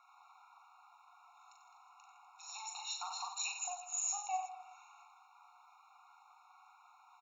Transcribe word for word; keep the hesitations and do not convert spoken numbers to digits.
Если что случится, супер.